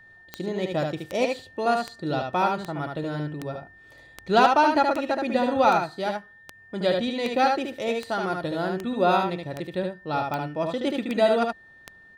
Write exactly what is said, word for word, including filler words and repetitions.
Sini negatif X plus delapan sama dengan dua. delapan dapat kita pindah ruas ya. Menjadi negatif X sama dengan dua, negatif delapan. Positif dipindah ruas.